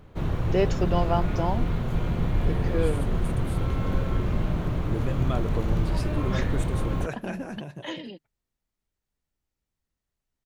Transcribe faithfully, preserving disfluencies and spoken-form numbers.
d'être dans vingt ans et que... Le même mal, comme on dit, c'est tout le mal que je te souhaite.